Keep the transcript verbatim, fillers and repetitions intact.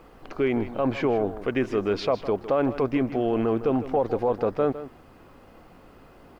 câini, am și o fetiță de șapte opt ani, tot timpul ne uităm foarte, foarte atent.